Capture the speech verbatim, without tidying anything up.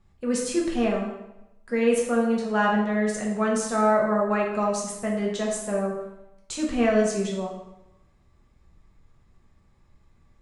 It was too pale, grays flowing into lavenders and one star or a white gull suspended just so, too pale as usual.